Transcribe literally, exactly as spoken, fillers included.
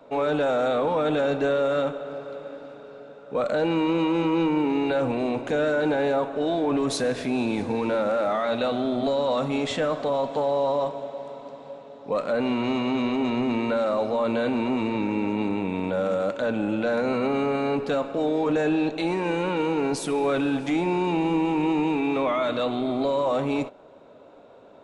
ولا ولدا وأنه كان يقول سفيهنا على الله شططا وأنا ظننا أن لن تقول الإنس والجن على الله